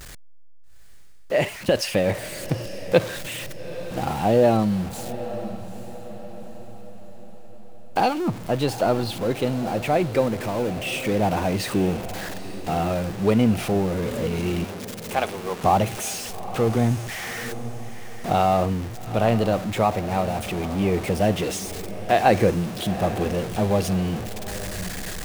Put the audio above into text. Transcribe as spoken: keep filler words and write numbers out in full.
That's fair. Nah, I um, I don't know. I just I was working. I tried going to college straight out of high school. Uh, went in for a kind of a robotics program. Um, but I ended up dropping out after a year because I just I, I couldn't keep up with it. I wasn't